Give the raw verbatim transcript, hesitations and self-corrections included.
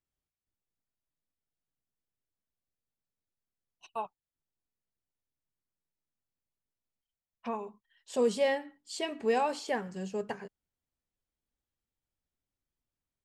好，好，首先先不要想着说打